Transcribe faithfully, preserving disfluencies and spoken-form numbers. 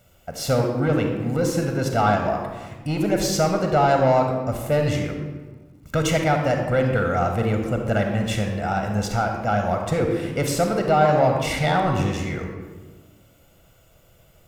So really, listen to this dialogue. Even if some of the dialogue offends you, go check out that Grindr uh, video clip that I mentioned uh, in this t- dialogue too. If some of the dialogue challenges you,